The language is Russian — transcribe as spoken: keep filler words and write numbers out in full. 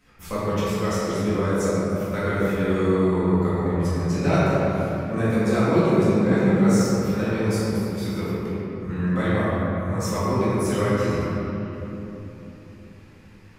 Покончив сказку, разбивается фотографию какого-нибудь кандидата. На этом диалоге возникает как раз феномен искусства. Все это борьба свободы и консерватизма.